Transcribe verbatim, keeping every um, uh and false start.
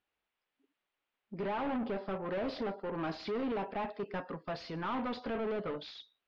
Grau en què afavoreix la formació i la pràctica professional dels treballadors.